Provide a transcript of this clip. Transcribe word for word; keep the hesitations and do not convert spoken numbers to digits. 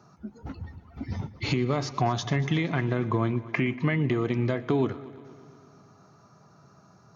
He was constantly undergoing treatment during the tour.